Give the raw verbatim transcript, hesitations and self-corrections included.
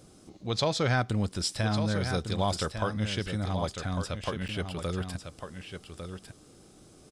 What's also happened with this town there is that they lost our partnerships. You know how like towns have partnerships with other towns.